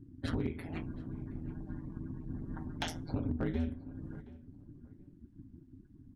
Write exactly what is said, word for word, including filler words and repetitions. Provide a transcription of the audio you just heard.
tweak. It's looking pretty good.